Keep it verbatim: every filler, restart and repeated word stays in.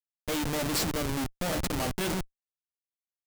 Amen. This is going to be more into my business.